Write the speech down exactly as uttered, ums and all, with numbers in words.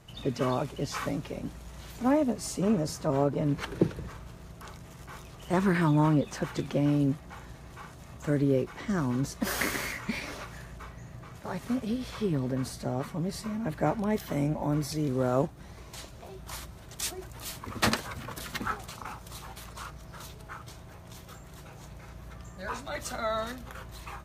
the dog is thinking. But I haven't seen this dog in ever how long it took to gain thirty-eight pounds. I think he healed and stuff. Let me see. I've got my thing on zero. There's my turn.